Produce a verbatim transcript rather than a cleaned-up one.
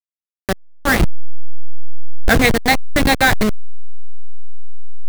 Okay, the next thing I got in